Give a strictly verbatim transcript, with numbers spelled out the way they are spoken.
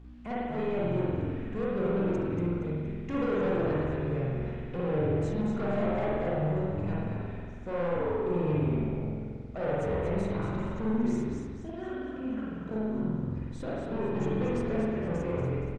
Så